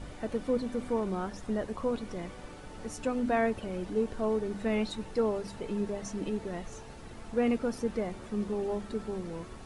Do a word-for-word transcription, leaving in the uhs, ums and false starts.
at the foot of the foremast and at the quarter-deck, a strong barricade, loopholed and furnished with doors for ingress and egress, ran across the deck from bulwark to bulwark.